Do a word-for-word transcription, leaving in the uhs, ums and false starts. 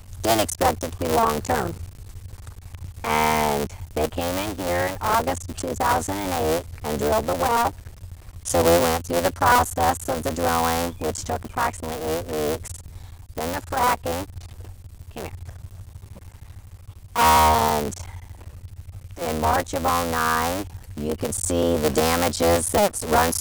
didn't expect it to be long-term. And they came in here in August of two thousand eight and drilled the well. So we went through the process of the drilling, which took approximately eight weeks. Then the fracking. Come here. And in March of oh nine, you can see the damages that runs